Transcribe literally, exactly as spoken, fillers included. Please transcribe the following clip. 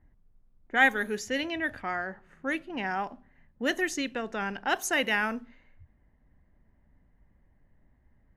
driver who's sitting in her car, freaking out, with her seatbelt on, upside down.